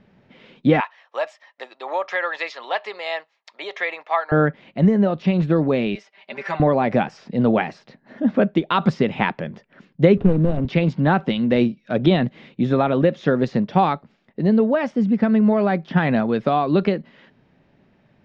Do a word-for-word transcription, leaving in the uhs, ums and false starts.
Yeah, let's the, the World Trade Organization, let them in, be a trading partner, and then they'll change their ways and become more like us in the West. But the opposite happened. They came in, changed nothing. They, again, used a lot of lip service and talk. And then the West is becoming more like China with all, look at